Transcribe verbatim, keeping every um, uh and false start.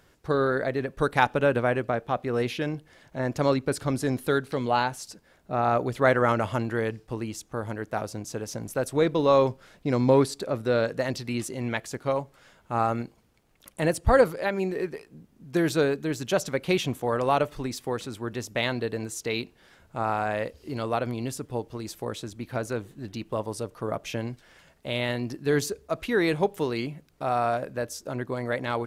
per, I did it per capita divided by population, and Tamaulipas comes in third from last uh, with right around one hundred police per one hundred thousand citizens. That's way below, you know, most of the, the entities in Mexico. Um, and it's part of, I mean, it, there's a, there's a justification for it. A lot of police forces were disbanded in the state, uh, you know, a lot of municipal police forces because of the deep levels of corruption. And there's a period, hopefully, uh, that's undergoing right now,